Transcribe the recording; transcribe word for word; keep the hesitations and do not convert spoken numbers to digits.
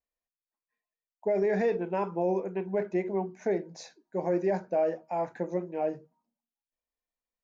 Gwelir hyn yn aml yn enwedig mewn print, gyhoeddiadau a cyfryngau.